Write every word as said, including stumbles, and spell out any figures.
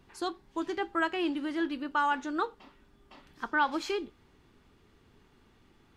so প্রতিটা প্রোডাক্টের individual review পাওয়ার জন্য আপনারা অবশ্যই